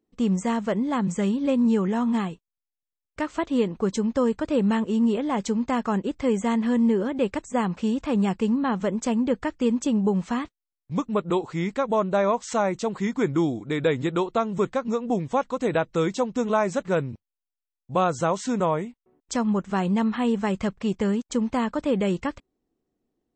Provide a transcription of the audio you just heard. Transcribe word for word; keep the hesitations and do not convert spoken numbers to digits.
tìm ra vẫn làm dấy lên nhiều lo ngại. Các phát hiện của chúng tôi có thể mang ý nghĩa là chúng ta còn ít thời gian hơn nữa để cắt giảm khí thải nhà kính mà vẫn tránh được các tiến trình bùng phát. Mức mật độ khí carbon dioxide trong khí quyển đủ để đẩy nhiệt độ tăng vượt các ngưỡng bùng phát có thể đạt tới trong tương lai rất gần. Bà giáo sư nói, trong một vài năm hay vài thập kỷ tới, chúng ta có thể đẩy các